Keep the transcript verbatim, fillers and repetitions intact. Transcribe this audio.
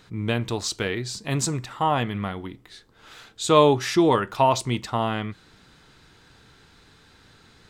mental space and some time in my weeks. So sure, it cost me time.